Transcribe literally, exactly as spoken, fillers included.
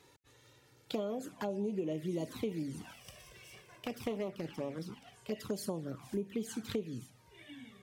quinze avenue de la Villa Trévise, quatre-vingt-quatorze quatre cent vingt Le Plessis-Trévise.